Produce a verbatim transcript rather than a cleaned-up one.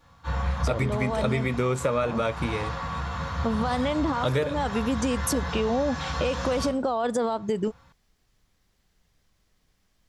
अभी भी अभी भी दो सवाल बाकी है। वन एंड हाफ अगर मैं अभी भी जीत चुकी हूँ, एक क्वेश्चन का और जवाब दे दूं।